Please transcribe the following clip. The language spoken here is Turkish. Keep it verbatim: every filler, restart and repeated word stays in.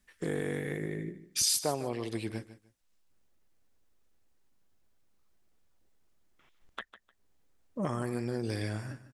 e, sistem var orada gibi. Aynen öyle ya.